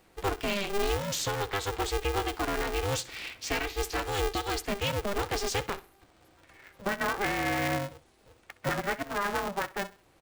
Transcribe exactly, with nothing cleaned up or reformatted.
porque ni un solo caso positivo de coronavirus se ha registrado en todo este tiempo, ¿no? Que se sepa. Bueno, eh, la verdad que me ha dado bastante,